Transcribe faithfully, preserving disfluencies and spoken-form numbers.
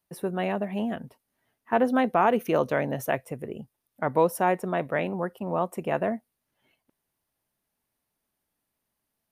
this with my other hand? How does my body feel during this activity? Are both sides of my brain working well together?